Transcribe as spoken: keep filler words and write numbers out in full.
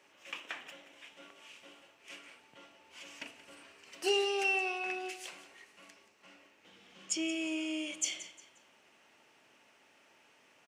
Cicit. Cicit.